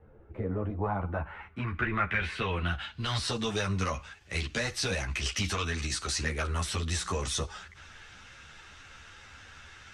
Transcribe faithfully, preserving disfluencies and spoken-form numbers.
che lo riguarda in prima persona. Non so dove andrò. E il pezzo e anche il titolo del disco si lega al nostro discorso.